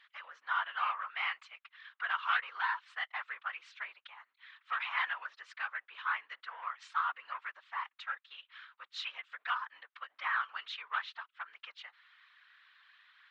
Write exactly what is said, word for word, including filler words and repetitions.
It was not at all romantic, but a hearty laugh set everybody straight again, for Hannah was discovered behind the door, sobbing over the fat turkey, which she had forgotten to put down when she rushed up from the kitchen.